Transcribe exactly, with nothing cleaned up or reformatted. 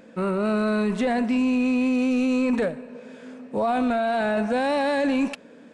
جديد وما ذلك